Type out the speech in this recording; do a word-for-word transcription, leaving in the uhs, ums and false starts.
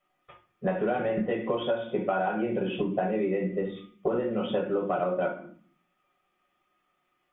Naturalmente, cosas que para alguien resultan evidentes pueden no serlo para otra.